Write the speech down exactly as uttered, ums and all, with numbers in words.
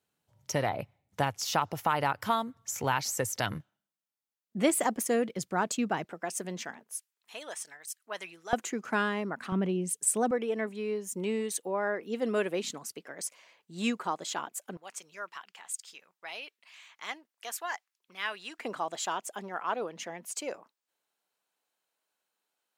today. That's shopify.com slash system. This episode is brought to you by Progressive Insurance. Hey, listeners, whether you love true crime or comedies, celebrity interviews, news, or even motivational speakers, you call the shots on what's in your podcast queue, right? And guess what? Now you can call the shots on your auto insurance, too.